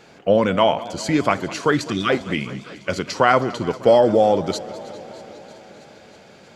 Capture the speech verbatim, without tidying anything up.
on and off to see if I could trace the light beam as it traveled to the far wall of the